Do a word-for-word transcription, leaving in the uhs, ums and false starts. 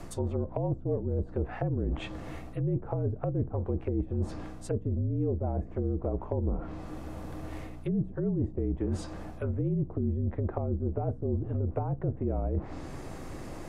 vessels are also at risk of hemorrhage and may cause other complications such as neovascular glaucoma. In its early stages, a vein occlusion can cause the vessels in the back of the eye